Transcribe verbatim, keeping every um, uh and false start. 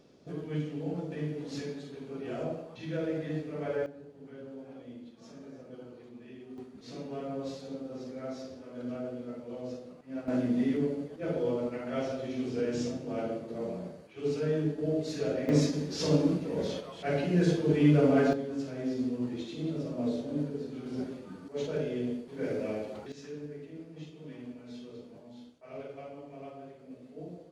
depois de um longo tempo no centro inspetorial, tive a alegria de trabalhar com o governo novamente, em Santa Isabel do Rio Negro, São Juan Nossa Senhora das Graças, na Memória Milagrosa, em Ananindeua, e agora na casa de José e São Mário do Trabalho. José e o povo cearense são muito próximos. Aqui descobri ainda mais minhas raízes nordestinas, amazônicas e josefinas. Gostaria, de verdade, de ser um pequeno instrumento nas suas mãos para levar uma palavra de conforto